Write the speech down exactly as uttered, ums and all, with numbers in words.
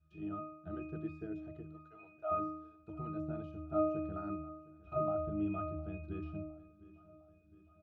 عملت الريسيرش حكيت اوكي ممتاز، تقويم الاسنان الشفاف بشكل عام أربعة بالمئة ماركت بنتريشن،